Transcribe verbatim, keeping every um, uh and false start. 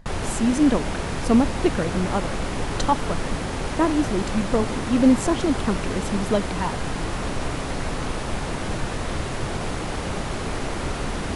Seasoned oak, so much thicker than the other, tough weapon, not easily to be broken even in such an encounter as he was like to have.